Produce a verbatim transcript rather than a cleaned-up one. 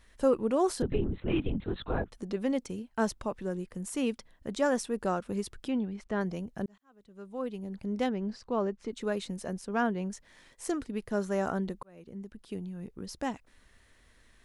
though it would also be misleading to ascribe to the divinity, as popularly conceived, a jealous regard for his pecuniary standing and a habit of avoiding and condemning squalid situations and surroundings simply because they are under grade in the pecuniary respect.